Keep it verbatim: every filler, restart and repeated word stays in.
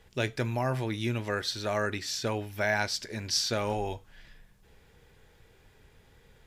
like the Marvel universe is already so vast and so